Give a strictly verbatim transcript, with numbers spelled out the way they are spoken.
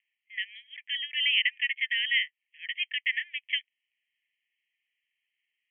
நம்ம ஊர் கல்லூரியில இடம் கிடைச்சதால விடுதி கட்டணம் மிச்சம்.